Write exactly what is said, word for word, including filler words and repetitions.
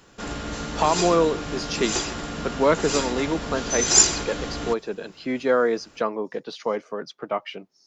Palm oil is cheap, but workers on illegal plantations get exploited and huge areas of jungle get destroyed for its production.